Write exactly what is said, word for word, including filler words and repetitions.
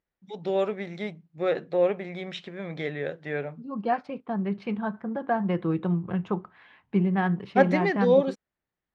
Bu doğru bilgi bu doğru bilgiymiş gibi mi geliyor diyorum. Yo, gerçekten de Çin hakkında ben de duydum. Eee, çok bilinen Ha, değil mi? şeylerden Doğru. biri.